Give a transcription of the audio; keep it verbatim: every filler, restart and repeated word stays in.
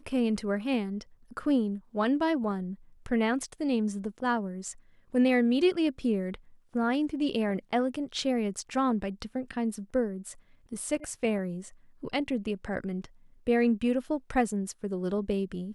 bouquet into her hand, the queen, one by one, pronounced the names of the flowers, when there immediately appeared, flying through the air in elegant chariots drawn by different kinds of birds, the six fairies, who entered the apartment, bearing beautiful presents for the little baby.